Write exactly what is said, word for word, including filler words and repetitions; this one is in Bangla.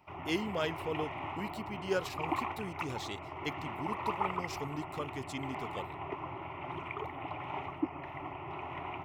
এই মাইলফলক উইকিপিডিয়ার সংক্ষিপ্ত ইতিহাসে একটি গুরুত্বপূর্ণ সন্ধিক্ষণকে চিহ্নিত করে।